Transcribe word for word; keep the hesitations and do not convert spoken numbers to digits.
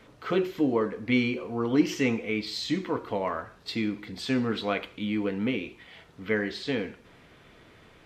Could Ford be releasing a supercar to consumers like you and me very soon?